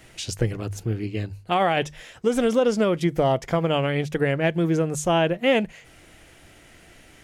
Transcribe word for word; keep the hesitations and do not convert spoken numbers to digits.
Just thinking about this movie again. All right. Listeners, let us know what you thought. Comment on our Instagram at Movies on the Side. And